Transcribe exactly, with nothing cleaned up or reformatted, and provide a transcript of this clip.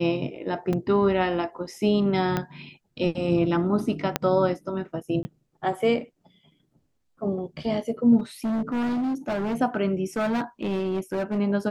eh, la pintura, la cocina, eh, la música, todo esto me fascina. Hace como que hace como cinco años tal vez aprendí sola eh, y estoy aprendiendo